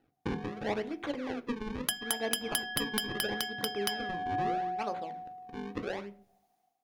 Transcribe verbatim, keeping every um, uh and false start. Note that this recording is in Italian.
Può leggermente magari di tutto, di proteine, non lo so.